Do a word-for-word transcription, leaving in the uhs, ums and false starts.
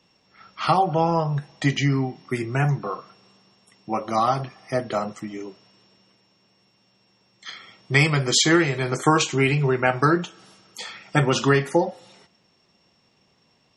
How long did you remember what God had done for you? Naaman the Syrian in the first reading remembered and was grateful.